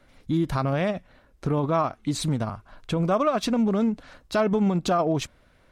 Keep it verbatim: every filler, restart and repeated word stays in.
이 단어에 들어가 있습니다. 정답을 아시는 분은 짧은 문자 오십